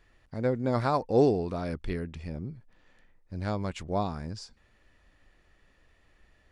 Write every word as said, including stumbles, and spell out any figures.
I don't know how old I appeared to him, and how much wise.